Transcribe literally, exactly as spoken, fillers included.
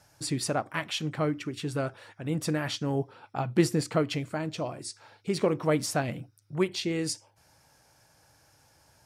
who set up Action Coach, which is a, an international uh, business coaching franchise. He's got a great saying, which is,